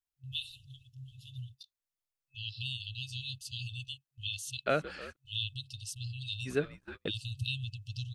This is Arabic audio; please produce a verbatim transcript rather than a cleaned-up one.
أه؟ البنت اللي اسمها منى دي اللي كانت قايمه بالدور